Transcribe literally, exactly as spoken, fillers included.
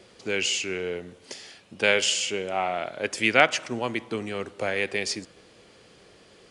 das, das atividades que no âmbito da União Europeia têm sido